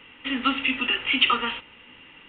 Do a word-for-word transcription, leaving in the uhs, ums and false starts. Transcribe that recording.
It is those people that teach others